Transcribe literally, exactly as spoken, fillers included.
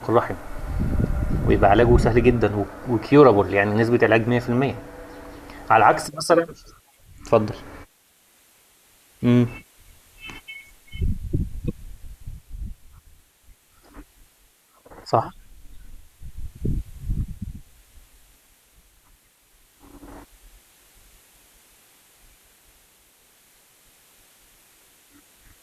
الرحم، ويبقى علاجه سهل جدا وكيورابل، يعني نسبة علاج مية في المية، على عكس مثلا. اتفضل. امم صح.